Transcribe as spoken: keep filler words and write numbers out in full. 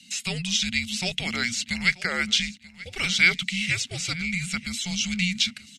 Gestão dos Direitos Autorais pelo ECAD, um projeto que responsabiliza pessoas jurídicas